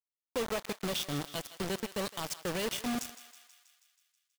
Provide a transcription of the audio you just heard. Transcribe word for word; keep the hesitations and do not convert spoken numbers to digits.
recognition as political aspirations